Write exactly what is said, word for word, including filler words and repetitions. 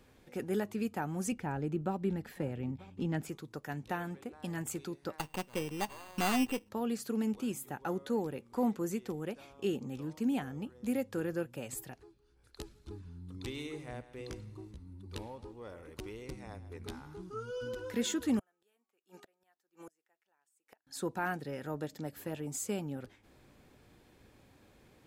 dell'attività musicale di Bobby McFerrin, innanzitutto cantante, innanzitutto a cappella, ma anche polistrumentista, autore, compositore e, negli ultimi anni, direttore d'orchestra. Be happy, don't worry, be happy now. Cresciuto in un ambiente impregnato di musica classica, suo padre, Robert McFerrin senior,